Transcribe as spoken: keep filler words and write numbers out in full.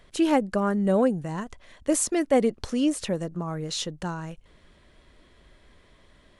She had gone knowing that. This meant that it pleased her that Marius should die.